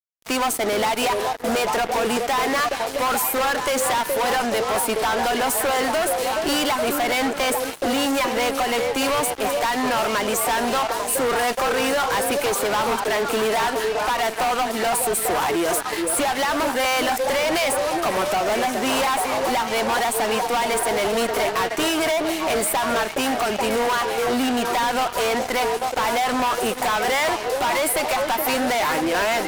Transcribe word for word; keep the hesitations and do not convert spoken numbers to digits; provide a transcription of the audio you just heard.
en el área metropolitana, por suerte ya fueron depositando los sueldos y las diferentes líneas de colectivos están normalizando su recorrido, así que llevamos tranquilidad para todos los usuarios. Si hablamos de los trenes, como todos los días, las demoras habituales en el Mitre a Tigre, el San Martín continúa limitado entre Palermo y Cabrera, parece que hasta fin de año, ¿eh?